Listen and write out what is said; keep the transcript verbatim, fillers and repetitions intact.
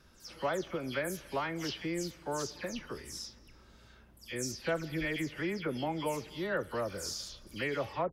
tried to invent flying machines for centuries. In seventeen eighty-three, the Montgolfier brothers made a hot